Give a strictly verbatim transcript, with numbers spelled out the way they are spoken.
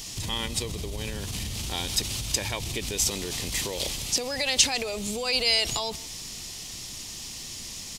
times over the winter uh, to, to help get this under control. So we're going to try to avoid it all